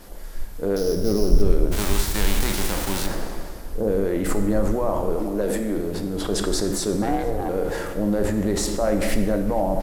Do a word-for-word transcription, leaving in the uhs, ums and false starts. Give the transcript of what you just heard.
euh, de, de, de l'austérité qui est imposée. Euh, il faut bien voir, on l'a vu, ne serait-ce que cette semaine, euh, on a vu l'Espagne finalement